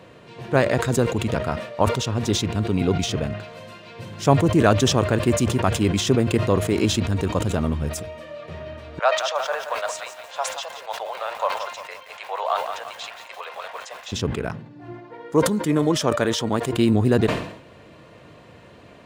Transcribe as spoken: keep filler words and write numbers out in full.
প্রায় এক হাজার কোটি টাকা অর্থ সাহায্যের সিদ্ধান্ত নিল বিশ্বব্যাংক। সম্প্রতি রাজ্য সরকারকে চিঠি পাঠিয়ে বিশ্বব্যাংকের তরফে এই সিদ্ধান্তের কথা জানানো হয়েছে। রাজ্য সরকারের কন্যাশ্রী, স্বাস্থ্যসাথীর মতো উন্নয়ন কর্মসূচিতে এটি বড় আন্তর্জাতিক স্বীকৃতি বলে মনে করছেন বিশেষজ্ঞরা। প্রথম তৃণমূল সরকারের সময় থেকেই মহিলাদের